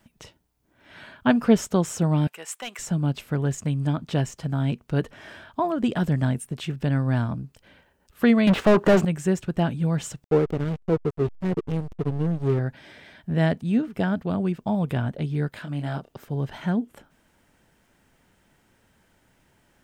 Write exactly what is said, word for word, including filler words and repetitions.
I'm Crystal Sarakas. Thanks so much for listening, not just tonight, but all of the other nights that you've been around. Free Range Folk doesn't exist without your support, and I hope as we head into the new year that you've got, well, we've all got a year coming up full of health,